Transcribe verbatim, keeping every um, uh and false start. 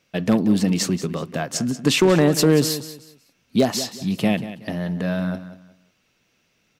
Uh, don't lose any sleep about that. So th- the short answer is yes, you can. And uh,